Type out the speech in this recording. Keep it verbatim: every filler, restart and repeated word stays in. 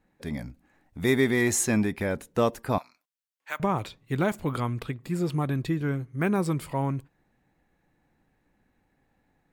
w w w punkt syndicate punkt com. Herr Barth, Ihr Live-Programm trägt dieses Mal den Titel Männer sind Frauen,